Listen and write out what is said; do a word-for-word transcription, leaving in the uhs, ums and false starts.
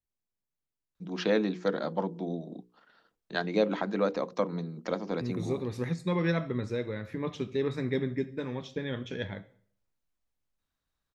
وشال الفرقة برضو، يعني جاب لحد دلوقتي اكتر من تلاتة وتلاتين بالظبط، جون. بس بحس ان هو بقى بيلعب بمزاجه، يعني في ماتش تلاقيه مثلا جامد جدا وماتش تاني ما بيعملش اي حاجه.